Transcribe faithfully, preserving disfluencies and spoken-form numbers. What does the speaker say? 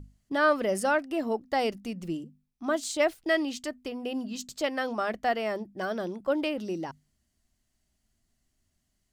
ನಾವ್ ರೆಸಾರ್ಟ್‌ಗೆ ಹೋಗ್ತಾ ಇರ್ತಿದ್ವಿ ಮತ್ ಶೆಫ್ ನನ್ ಇಷ್ಟದ್ ತಿಂಡಿನ್ ಇಷ್ಟ್ ಚೆನ್ನಾಗ್ ಮಾಡ್ತಾರೆ ಅಂತ ನಾನ್ ಅನ್ಕೊಂಡೇ ಇರ್ಲಿಲ್ಲ.